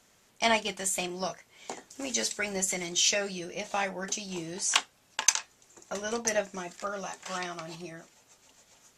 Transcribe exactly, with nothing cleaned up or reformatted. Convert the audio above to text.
and I get the same look. Let me just bring this in and show you if I were to use a little bit of my burlap brown on here.